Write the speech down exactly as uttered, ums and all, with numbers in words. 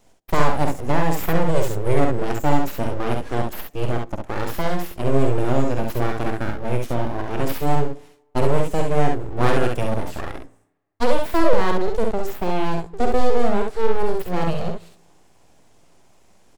So if there's some of these weird methods that might help speed up the process, and we know that it's not going to hurt Rachel or Edison, then we figured, why not give it a try? I guess for Maddie to be fair, the baby will come when it's ready.